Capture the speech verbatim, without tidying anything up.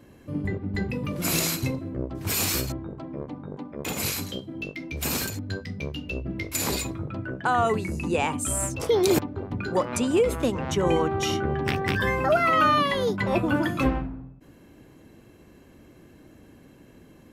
Oh, yes. What do you think, George? Hooray!